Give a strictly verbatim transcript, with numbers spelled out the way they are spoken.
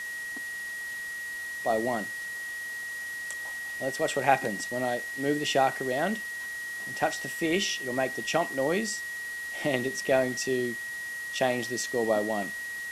by one. Let's watch what happens. When I move the shark around and touch the fish, it'll make the chomp noise, and it's going to change the score by one.